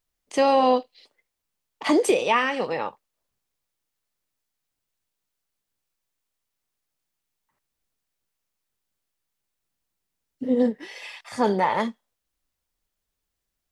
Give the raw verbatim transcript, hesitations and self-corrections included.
就很解压，有没有？很难。